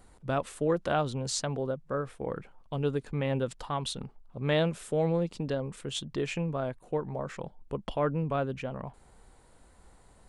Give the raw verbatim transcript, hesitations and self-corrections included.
About four thousand assembled at Burford under the command of Thompson, a man formerly condemned for sedition by a court-martial, but pardoned by the general.